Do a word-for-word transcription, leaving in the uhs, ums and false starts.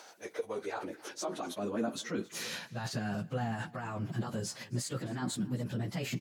It won't be happening. Sometimes, by the way, that was true. That uh, Blair, Brown and others mistook an announcement with implementation.